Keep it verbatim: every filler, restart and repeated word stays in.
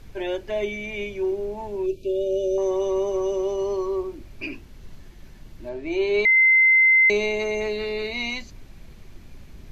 હૃદયયુત નવી